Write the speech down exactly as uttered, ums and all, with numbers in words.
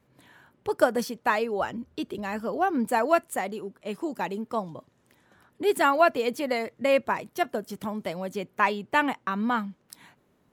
不过就是台湾一定爱好，我毋知我在你有会赴甲恁讲无？你知影我伫即个礼拜接到一通电话，一个台东的阿嬷，